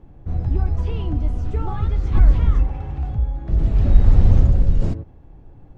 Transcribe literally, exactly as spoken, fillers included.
Your team destroyed a turret.